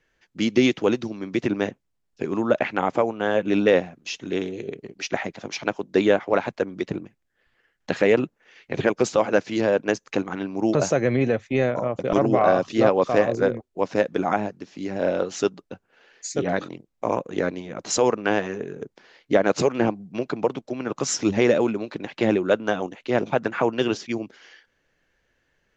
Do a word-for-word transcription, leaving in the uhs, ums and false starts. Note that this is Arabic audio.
بيدية والدهم من بيت المال، فيقولوا لا احنا عفونا لله مش ل... مش لحاجه، فمش هناخد دية ولا حتى من بيت المال. تخيل، يعني تخيل قصه واحده فيها ناس تتكلم عن المروءه. قصة جميلة فيها آه، اه في المروءه أربع فيها أخلاق وفاء عظيمة. وفاء بالعهد، فيها صدق. صدق. يعني اه يعني اتصور انها يعني اتصور انها ممكن برضو تكون من القصص الهائله قوي اللي ممكن نحكيها لاولادنا او نحكيها لحد نحاول نغرس فيهم